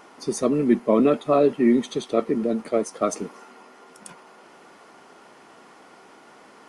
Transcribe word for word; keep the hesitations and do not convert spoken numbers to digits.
Zusammen mit Baunatal die jüngste Stadt im Landkreis Kassel.